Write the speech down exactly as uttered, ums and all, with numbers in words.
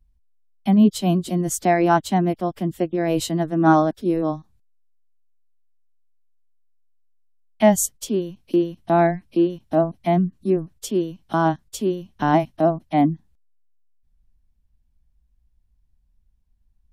Any change in the stereochemical configuration of a molecule. S T E R E O M U T A T I O N